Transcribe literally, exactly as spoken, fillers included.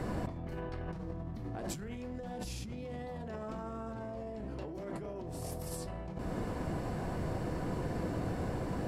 I dream that she and I were ghosts.